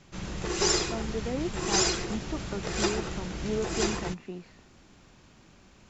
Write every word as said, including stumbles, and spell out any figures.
From the very start we took a cue from European countries.